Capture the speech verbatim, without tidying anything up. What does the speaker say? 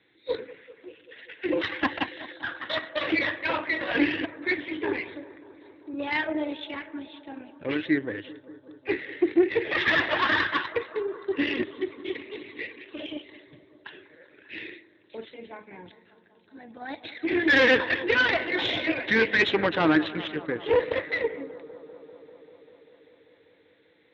Yeah, I'm gonna shake my stomach. I want to see your face. What's he talking about? My butt. Do it! Do the face one more time. I just want to see your face.